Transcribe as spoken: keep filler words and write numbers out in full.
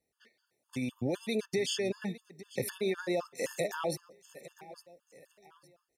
the waiting edition. If anybody else,